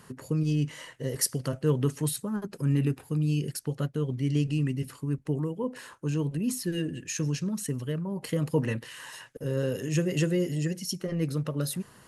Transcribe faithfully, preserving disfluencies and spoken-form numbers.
le premier euh, exportateur de phosphate, on est le premier exportateur des légumes et des fruits pour l'Europe. Aujourd'hui, ce chevauchement, c'est vraiment créé un problème. Euh, je vais, je vais, je vais te citer un exemple par la suite.